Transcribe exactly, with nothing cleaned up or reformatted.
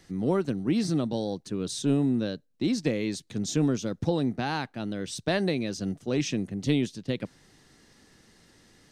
more than reasonable to assume that these days consumers are pulling back on their spending as inflation continues to take a